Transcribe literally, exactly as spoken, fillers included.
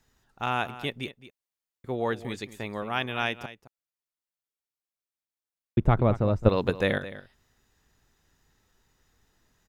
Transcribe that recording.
uh, get the awards music thing where Ryan and I t- we talk about Celeste a little bit there.